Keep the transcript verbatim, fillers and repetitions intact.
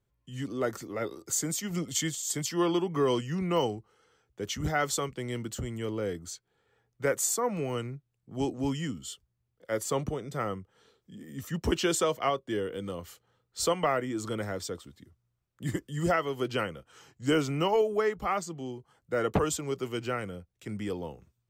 you like like since you've since you were a little girl, you know that you have something in between your legs that someone will will use at some point in time. If you put yourself out there enough, somebody is going to have sex with you. You you have a vagina. There's no way possible that a person with a vagina can be alone.